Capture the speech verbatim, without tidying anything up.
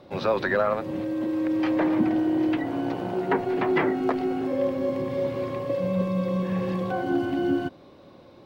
themselves to get out of it?